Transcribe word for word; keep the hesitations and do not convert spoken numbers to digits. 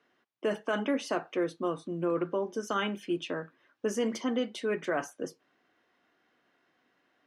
The Thunderceptor's most notable design feature was intended to address this problem.